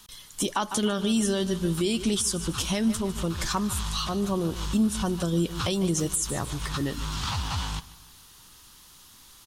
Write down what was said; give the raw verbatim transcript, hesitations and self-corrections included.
Die Artillerie sollte beweglich zur Bekämpfung von Kampfpanzern und Infanterie eingesetzt werden können.